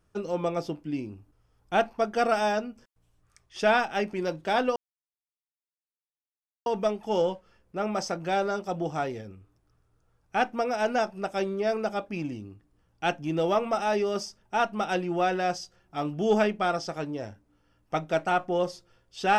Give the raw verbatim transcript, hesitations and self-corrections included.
o mga supling. At pagkaraan, siya ay pinagkalooban ko ng masaganang kabuhayan. At mga anak na kanyang nakapiling, at ginawang maayos at maaliwalas ang buhay para sa kanya. Pagkatapos, siya